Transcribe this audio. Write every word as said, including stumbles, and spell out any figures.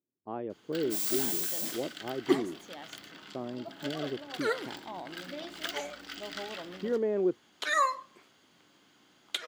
I afraid Dingus what I do. Signed, Man with Two Cats. Dear Man with